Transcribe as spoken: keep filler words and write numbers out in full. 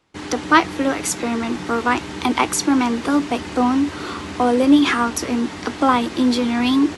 The pipe flow experiment provides an experimental backbone or learning how to apply engineering